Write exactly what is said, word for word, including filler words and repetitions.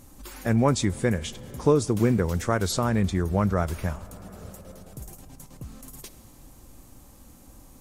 And once you've finished, close the window and try to sign into your OneDrive account.